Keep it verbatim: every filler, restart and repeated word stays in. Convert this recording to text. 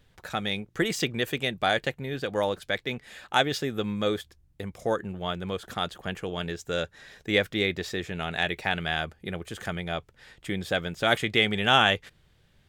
coming, pretty significant biotech news that we're all expecting. Obviously, the most important one, the most consequential one, is the the F D A decision on aducanumab, you know, which is coming up June seventh. So actually, Damien and I